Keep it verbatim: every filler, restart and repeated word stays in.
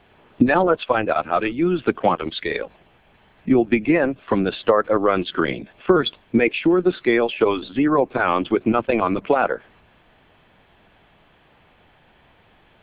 Now let's find out how to use the quantum scale. You'll begin from the Start a Run screen. First, make sure the scale shows zero pounds with nothing on the platter.